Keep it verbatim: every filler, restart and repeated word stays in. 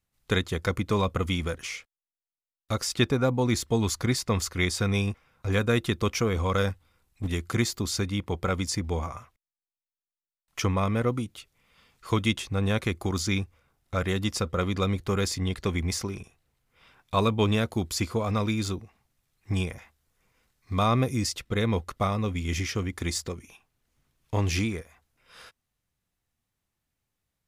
tretia kapitola, prvý verš. Ak ste teda boli spolu s Kristom vzkriesení, hľadajte to, čo je hore, kde Kristus sedí po pravici Boha. Čo máme robiť? Chodiť na nejaké kurzy a riadiť sa pravidlami, ktoré si niekto vymyslí? Alebo nejakú psychoanalýzu? Nie. Máme ísť priamo k Pánovi Ježišovi Kristovi. On žije.